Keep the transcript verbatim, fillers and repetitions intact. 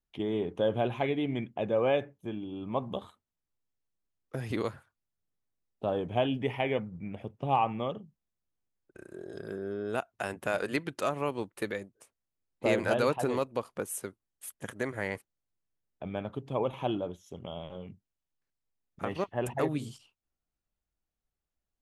اوكي، طيب هل الحاجة دي من ادوات المطبخ؟ ايوه. طيب هل دي حاجة بنحطها على النار؟ لا، انت ليه بتقرب وبتبعد؟ هي طيب من هل ادوات الحاجة، المطبخ بس بتستخدمها يعني. اما انا كنت هقول حلة بس ما. ماشي، هل قربت الحاجة قوي. دي